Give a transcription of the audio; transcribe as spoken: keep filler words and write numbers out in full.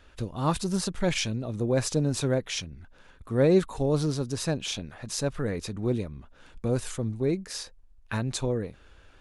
till after the suppression of the Western insurrection, grave causes of dissension had separated William both from Whigs and Tory.